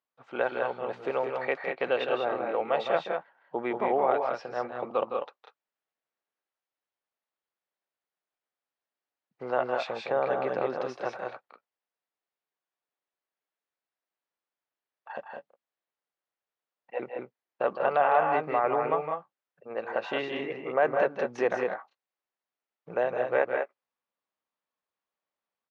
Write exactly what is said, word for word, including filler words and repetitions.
وفي الآخر هم ملفينهم في حتة كده شبه القماشة وبيبيعوها على أساس إنها مخدرات. لا عشان كده أنا جيت قلت أسألك. حلو حلو. طب أنا عندي معلومة إن الحشيش دي مادة بتتزرع، ده نبات